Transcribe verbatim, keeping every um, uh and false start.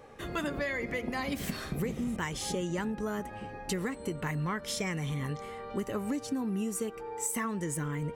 With a very big knife. Written by Shea Youngblood, directed by Mark Shanahan, with original music, sound design,